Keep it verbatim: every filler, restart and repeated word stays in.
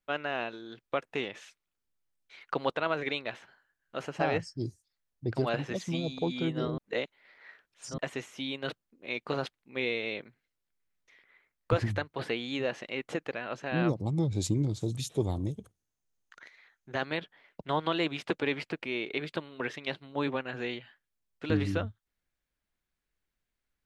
van al partes como tramas gringas. O sea, Ah, ¿sabes? sí. De que el Como de fantasma asesinos, poltergeist. de son asesinos, eh, cosas, eh, cosas que están poseídas, etcétera. O Y sea, hablando de asesinos, ¿has visto Dahmer? Dahmer, no, no la he visto, pero he visto que he visto reseñas muy buenas de ella. ¿Tú la has visto? Sí.